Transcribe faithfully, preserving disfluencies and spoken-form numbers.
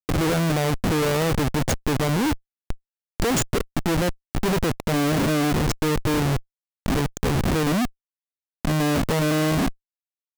everyone like to uh, visit Srivani. Just give it give it a try and say to this friend. And then